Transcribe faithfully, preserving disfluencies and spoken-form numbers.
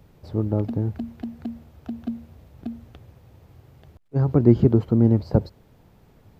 Password डालते हैं। यहाँ पर देखिए दोस्तों मैंने सब